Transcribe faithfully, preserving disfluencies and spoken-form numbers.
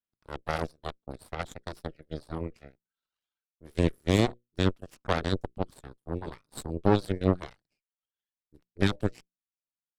Rapaz, depois você acha que essa divisão de viver dentro de quarenta por cento, vamos lá, são doze mil reais. Dentro de